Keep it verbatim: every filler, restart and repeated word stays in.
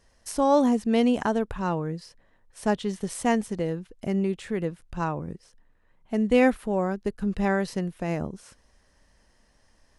Soul has many other powers, such as the sensitive and nutritive powers, and therefore the comparison fails.